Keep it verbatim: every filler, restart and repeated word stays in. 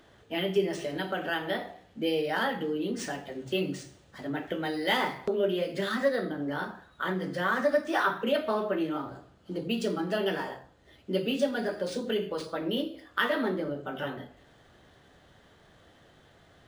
எனர்ஜினஸில் என்ன பண்ணுறாங்க? They are doing certain things. அது மட்டுமல்ல, உங்களுடைய ஜாதகம் இருந்தால் அந்த ஜாதகத்தை அப்படியே பவர் பண்ணிடுவாங்க இந்த பீஜ மந்திரங்களால். இந்த பீஜ மந்திரத்தை சூப்பர் இம்போஸ் பண்ணி அதை மந்திரம் பண்ணுறாங்க.